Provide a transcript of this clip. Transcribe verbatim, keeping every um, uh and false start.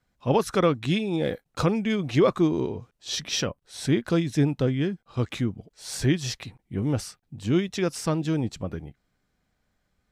派閥から議員へ還流疑惑、指揮者政界全体へ波及も、政治資金。読みます。じゅういちがつさんじゅうにちまでに